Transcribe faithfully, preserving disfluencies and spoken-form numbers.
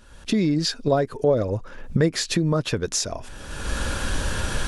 Cheese, like oil, makes too much of itself.